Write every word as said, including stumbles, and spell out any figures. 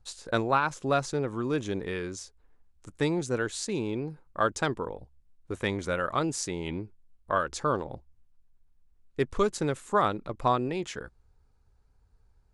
and last lesson of religion is, the things that are seen are temporal, the things that are unseen are eternal. It puts an affront upon nature.